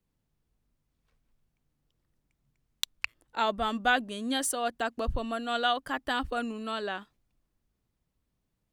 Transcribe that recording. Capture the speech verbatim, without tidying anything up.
Alban Bagbee nye sewɔtakpeƒemenɔlawo katã ƒe nunɔla.